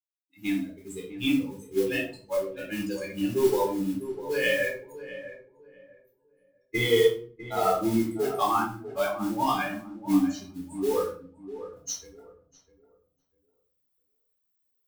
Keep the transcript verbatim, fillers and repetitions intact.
handle because they can handle the event while the event doesn't handle while we click. It uh, when we click on button one, we should move forward.